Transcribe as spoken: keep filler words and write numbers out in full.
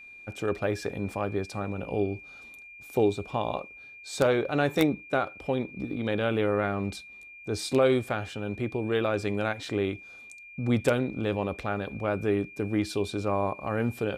to replace it in five years' time when it all falls apart. So, and I think that point that you made earlier around the slow fashion and people realizing that actually we don't live on a planet where the, the resources are, are infinite